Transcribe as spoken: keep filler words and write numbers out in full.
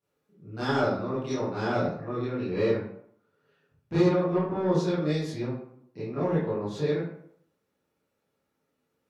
Nada, no lo quiero nada, no lo quiero ni ver. Pero no puedo ser necio en no reconocer